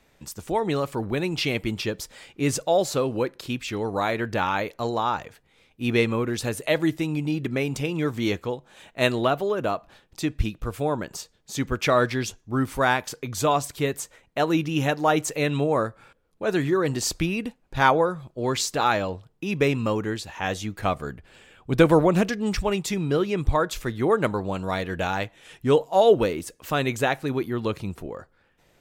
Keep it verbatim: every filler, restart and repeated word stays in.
The formula for winning championships is also what keeps your ride or die alive. eBay Motors has everything you need to maintain your vehicle and level it up to peak performance. Superchargers, roof racks, exhaust kits, L E D headlights, and more. Whether you're into speed, power, or style, eBay Motors has you covered. With over one hundred twenty-two million parts for your number one ride or die, you'll always find exactly what you're looking for.